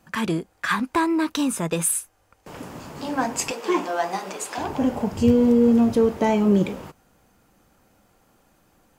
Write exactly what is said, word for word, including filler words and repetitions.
わかる簡単な検査です。今つけてるのは何ですか？はい、これ呼吸の状態を見る。